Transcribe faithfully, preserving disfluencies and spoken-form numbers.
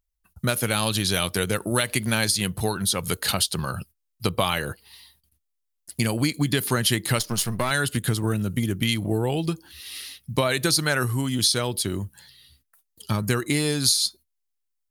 methodologies out there that recognize the importance of the customer, the buyer. You know, we we differentiate customers from buyers because we're in the B two B world, but it doesn't matter who you sell to. Uh, there is